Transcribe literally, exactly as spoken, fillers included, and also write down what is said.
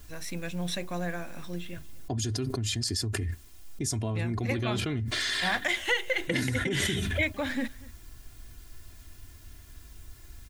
assim, mas não sei qual era a religião. Objetor de consciência, isso é o quê? Isso são palavras é. muito complicadas é para mim. Ah? é quando...